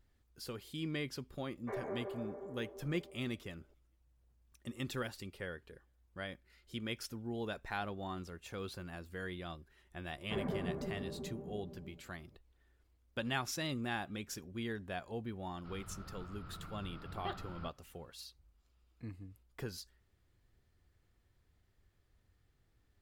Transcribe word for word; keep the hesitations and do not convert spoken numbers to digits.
So he makes a point in t- making like to make Anakin an interesting character, right? He makes the rule that Padawans are chosen as very young, and that Anakin at ten is too old to be trained. But now saying that makes it weird that Obi-Wan waits until Luke's twenty to talk to him about the Force. Because